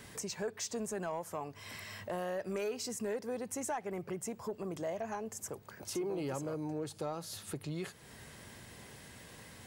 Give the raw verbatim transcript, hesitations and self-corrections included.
Es ist höchstens ein Anfang. Äh, mehr ist es nicht, würden Sie sagen. Im Prinzip kommt man mit leeren Händen zurück. Ziemlich, ja, man muss das vergleichen.